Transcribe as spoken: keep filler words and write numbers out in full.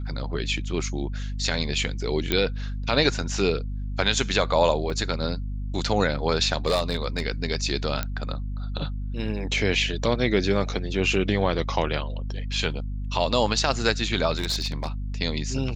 可能会去做出相应的选择。我觉得他那个层次反正是比较高了，我这可能普通人我想不到那个那个那个阶段可能。嗯，确实到那个阶段肯定就是另外的考量了。对，是的。好，那我们下次再继续聊这个事情吧，挺有意思的。嗯